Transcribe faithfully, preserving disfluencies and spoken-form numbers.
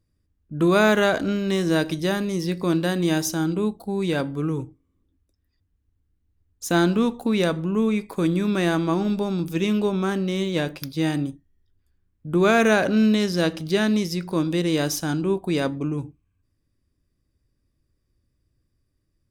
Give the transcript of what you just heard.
Duara nne za kijani ziko ndani ya sanduku ya blue. Sanduku ya blue iko nyuma ya maumbo mviringo manne ya kijani. Duara nne za kijani ziko mbele ya sanduku ya blue.